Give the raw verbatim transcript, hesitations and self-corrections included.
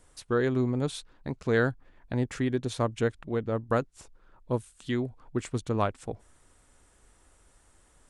It's very luminous and clear, and he treated the subject with a breadth of view which was delightful.